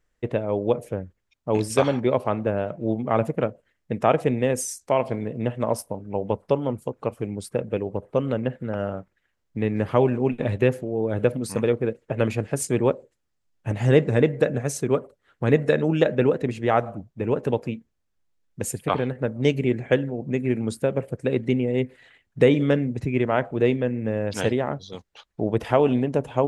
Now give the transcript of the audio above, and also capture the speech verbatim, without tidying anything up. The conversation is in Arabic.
او واقفه، او الزمن صح. بيقف عندها. وعلى فكره، انت عارف الناس تعرف ان ان احنا اصلا لو بطلنا نفكر في المستقبل، وبطلنا ان احنا ن- نحاول نقول اهداف واهداف مم. مستقبليه وكده، احنا مش هنحس بالوقت. هن- هنبدا هنبدا نحس بالوقت، وهنبدا نقول لا ده الوقت مش بيعدي، ده الوقت بطيء. بس الفكره ان صح. احنا بنجري الحلم وبنجري المستقبل، فتلاقي الدنيا ايه، دايما بتجري معاك، ودايما آه، ايوه سريعه. بالظبط. وبتحاول ان انت تحول